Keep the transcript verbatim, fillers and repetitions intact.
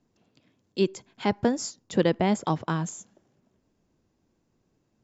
It happens to the best of us.